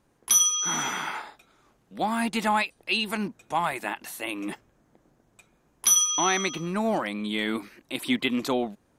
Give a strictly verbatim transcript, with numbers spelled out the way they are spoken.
Why did I even buy that thing? I'm ignoring you, if you didn't all...